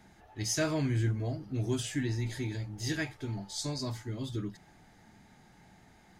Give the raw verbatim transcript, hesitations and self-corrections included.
Les savants musulmans ont reçu les écrits grecs directement, sans influence de l'Occident.